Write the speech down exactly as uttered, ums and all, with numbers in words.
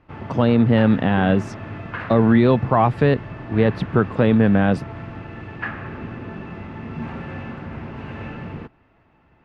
claim him as a real prophet. We had to proclaim him as